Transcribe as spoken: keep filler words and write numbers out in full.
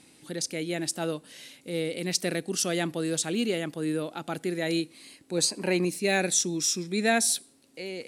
mujeres que allí han estado eh, en este recurso hayan podido salir y hayan podido, a partir de ahí, pues, reiniciar sus, sus vidas. Eh,